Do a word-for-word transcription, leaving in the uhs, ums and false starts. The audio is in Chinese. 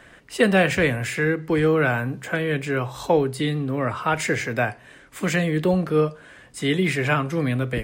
现代摄影师不悠然穿越至后金努尔哈赤时代，附身于东哥及历史上著名的北